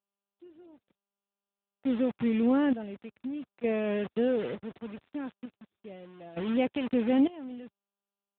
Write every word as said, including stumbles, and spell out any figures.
toujours, toujours plus loin dans les techniques euh, de reproduction artificielle. Il y a quelques années, en mille neuf cent